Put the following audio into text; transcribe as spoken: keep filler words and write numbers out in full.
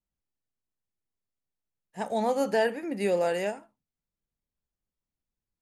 Ha, ona da derbi mi diyorlar ya?